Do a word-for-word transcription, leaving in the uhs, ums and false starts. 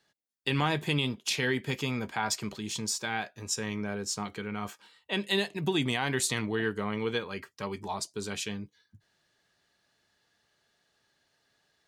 in my opinion, cherry picking the pass completion stat and saying that it's not good enough. And, and believe me, I understand where you're going with it, like that we lost possession.